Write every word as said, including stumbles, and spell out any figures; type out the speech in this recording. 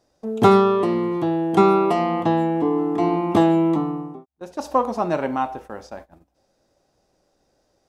Let's just focus on the remate for a second.